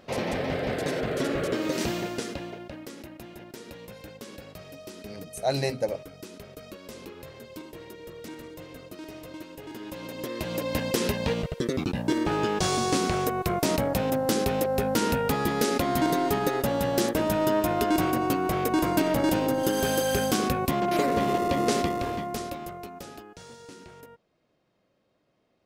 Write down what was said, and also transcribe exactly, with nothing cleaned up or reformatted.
اسألني انت بقى.